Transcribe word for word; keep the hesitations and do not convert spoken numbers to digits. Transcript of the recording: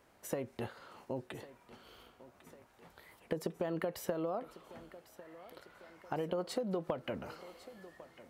সাইডটা ওকে। এটা হচ্ছে প্যান্ট কাট সালোয়ার আর এটা হচ্ছে দোপাট্টাটা।